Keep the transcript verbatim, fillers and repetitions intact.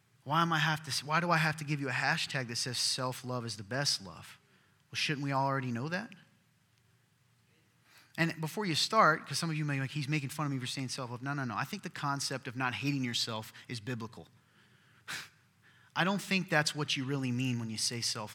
Why am I have to? Why do I have to give you a hashtag that says self-love is the best love? Well, shouldn't we already know that? And before you start, because some of you may be like, he's making fun of me for saying self-love. No, no, no. I think the concept of not hating yourself is biblical. I don't think that's what you really mean when you say self-love.